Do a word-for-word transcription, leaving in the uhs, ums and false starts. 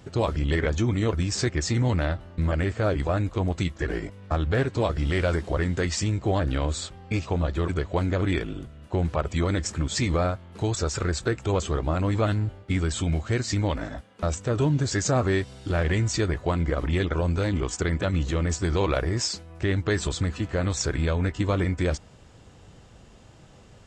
Alberto Aguilera junior dice que Simona maneja a Iván como títere. Alberto Aguilera, de cuarenta y cinco años, hijo mayor de Juan Gabriel, compartió en exclusiva cosas respecto a su hermano Iván y de su mujer Simona. Hasta donde se sabe, la herencia de Juan Gabriel ronda en los treinta millones de dólares, que en pesos mexicanos sería un equivalente a